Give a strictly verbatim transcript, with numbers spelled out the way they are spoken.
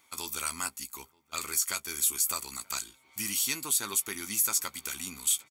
dramático al rescate de su estado natal. Dirigiéndose a los periodistas capitalinos,